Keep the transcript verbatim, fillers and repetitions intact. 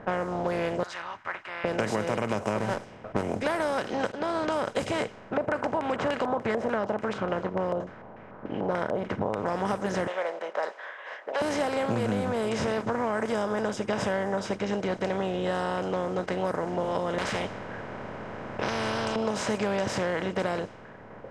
dar muy bien consejos porque... ¿Te cuesta relatar? Claro, no, no, no, es que me preocupa mucho de cómo piensa la otra persona, tipo, nada, y tipo, vamos a pensar diferente y tal. Entonces si alguien viene y me dice, por favor, ayúdame, no sé qué hacer, no sé qué sentido tiene mi vida, no, no tengo rumbo o algo así, no sé qué voy a hacer, literal.